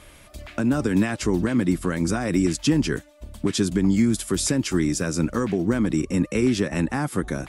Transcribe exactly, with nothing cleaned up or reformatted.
Another natural remedy for anxiety is ginger, which has been used for centuries as an herbal remedy in Asia and Africa